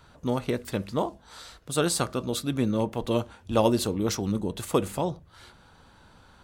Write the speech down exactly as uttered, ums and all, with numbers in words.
nå helt frem til nå. Men så har de sagt at nå skal de begynne å, på å la disse obligasjonene gå til forfall.